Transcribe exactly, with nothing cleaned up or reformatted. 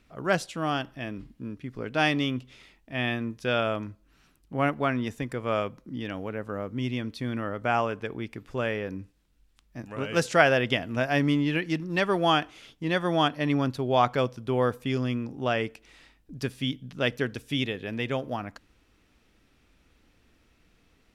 a restaurant and, and people are dining, and um, why, why don't you think of a, you know, whatever, a medium tune or a ballad that we could play, and and right. let's try that again. I mean, you you never want you never want anyone to walk out the door feeling like defeat, like they're defeated and they don't want to.